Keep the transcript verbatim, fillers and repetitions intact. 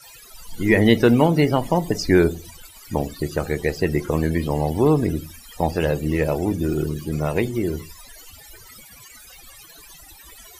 Il y a eu un étonnement des enfants parce que, bon, c'est sûr que Cassel des cornemuses on en voit, mais je pense à la vieille roue de, de Marie. Euh,